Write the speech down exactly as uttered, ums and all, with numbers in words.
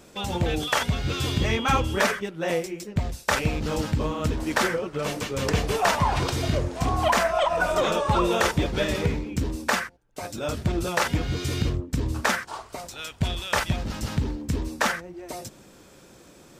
Came out regulated. Ain't no fun if your girl don't go. I'd love to love you, babe. I'd love to love you. Love to love you. Yeah, yeah.